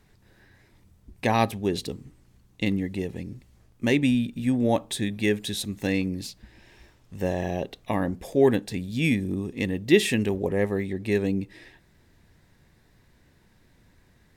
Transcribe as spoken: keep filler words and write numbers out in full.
God's wisdom in your giving. Maybe you want to give to some things that are important to you in addition to whatever you're giving.